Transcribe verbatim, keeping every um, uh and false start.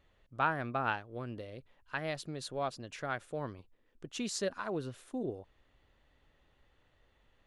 By and by, one day, I asked Miss Watson to try for me, but she said I was a fool.